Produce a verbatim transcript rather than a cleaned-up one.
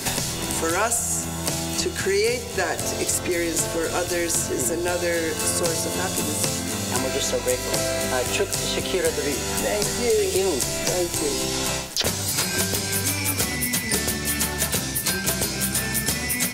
For us, to create that experience for others is another source of happiness. And we're just so grateful. Uh, Shakira David. Thank you. Thank you. Thank you.